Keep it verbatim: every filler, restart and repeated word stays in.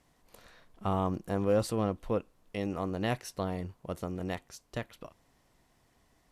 Um, and we also want to put in on the next line what's on the next text box.